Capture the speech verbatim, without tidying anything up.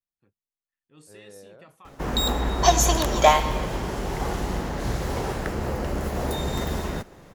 Eu sei, assim, que a família... 환승입니다.